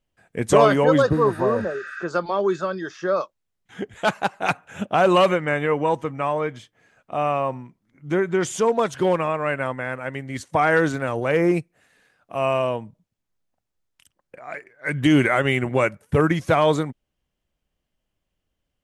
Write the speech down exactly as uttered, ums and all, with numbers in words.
It's well, all you I feel always like we're roommates because I'm always on your show. I love it, man. You're a wealth of knowledge. Um, there, there's so much going on right now, man. I mean, these fires in L A. Um, I, dude, I mean, what, thirty thousand